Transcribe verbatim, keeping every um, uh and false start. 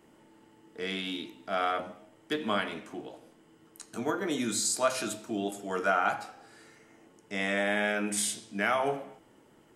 a uh, bit mining pool. And we're going to use Slush's pool for that. And now